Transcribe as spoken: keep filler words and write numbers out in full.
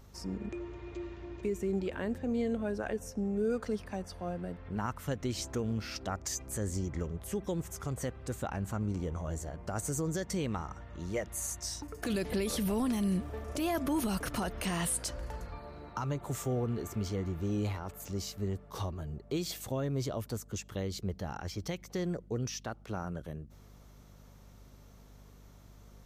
Wir sehen die Einfamilienhäuser als Möglichkeitsräume. Marktverdichtung statt Zersiedlung. Zukunftskonzepte für Einfamilienhäuser. Das ist unser Thema. Jetzt. Glücklich wohnen. Der BUWOG-Podcast. Am Mikrofon ist Michael D W. Herzlich willkommen. Ich freue mich auf das Gespräch mit der Architektin und Stadtplanerin.